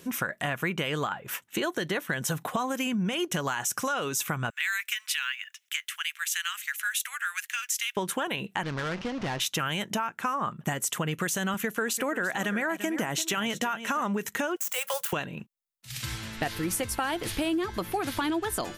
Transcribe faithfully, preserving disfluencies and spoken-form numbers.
for everyday life. Feel the difference of quality made-to-last clothes from American Giant. Get twenty percent off your first order with code staple twenty at american giant dot com. That's twenty percent off your first order at american giant dot com with code staple twenty. Bet three sixty-five is paying out before the final whistle.